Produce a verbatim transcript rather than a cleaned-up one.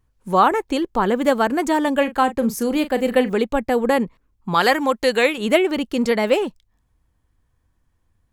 வானத்தில் பலவித வர்ணஜாலங்கள் காட்டும் சூரிய கதிர்கள் வெளிப்பட்டவுடன் மலர் மொட்டுகள் இதழ் விரிக்கின்றனவே...